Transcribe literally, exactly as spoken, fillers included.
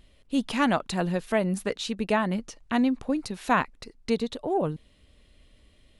He cannot tell her friends that she began it, and in point of fact did it all.